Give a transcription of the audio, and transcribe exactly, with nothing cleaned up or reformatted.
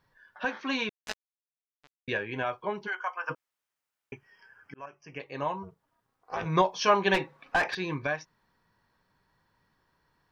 hopefully, you know, I've gone through a couple of the I'd like to get in on. I'm not sure I'm going to actually invest